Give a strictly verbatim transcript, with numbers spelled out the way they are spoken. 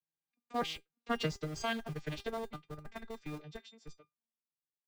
Porsche purchased the design of the finished development with a mechanical fuel injection system.